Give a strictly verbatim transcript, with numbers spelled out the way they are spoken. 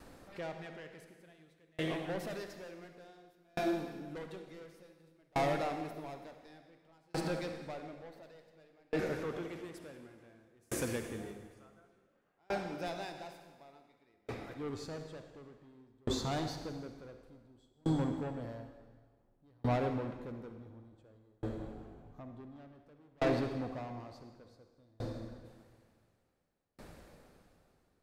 क्या आपने प्रैक्टिस किस तरह यूज़ करनी है? बहुत सारे एक्सपेरिमेंट हैं इसमें, लॉजिक गेट्स हैं जिसमें डायोड हम इस्तेमाल करते हैं, फिर ट्रांजिस्टर के बारे में बहुत सारे एक्सपेरिमेंट हैं। टोटल कितने एक्सपेरिमेंट हैं इस सब्जेक्ट के लिए? ज़्यादा है, दस बारह के करीब। जो रिसर्च एक्टिविटीज़ जो साइंस के अंदर तरक्की दूसरे मुल्कों में है, ये हमारे मुल्क के अंदर भी होनी चाहिए। हम दुनिया में तभी बाइज़्ज़त मुकाम हासिल कर सकते हैं